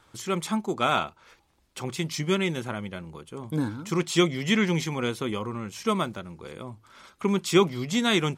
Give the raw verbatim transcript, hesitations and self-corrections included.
수렴 창구가 정치인 주변에 있는 사람이라는 거죠. 네. 주로 지역 유지를 중심으로 해서 여론을 수렴한다는 거예요. 그러면 지역 유지나 이런